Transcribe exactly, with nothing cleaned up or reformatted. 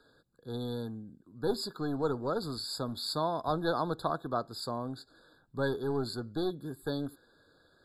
And basically what it was was some song. I'm gonna, I'm gonna talk about the songs, but it was a big thing.